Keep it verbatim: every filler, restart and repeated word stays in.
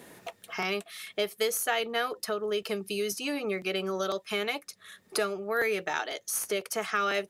Okay, if this side note totally confused you and you're getting a little panicked, don't worry about it. Stick to how I've